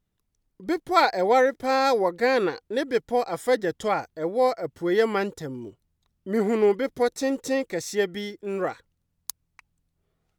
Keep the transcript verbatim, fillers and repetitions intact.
Bepɔ a ɛware paa wɔ Ghana ne bepɔ Afadjato a ɛwɔ apueeɛ mantam mu. Mihunu bepɔ tenten kɛseɛ bi nwura.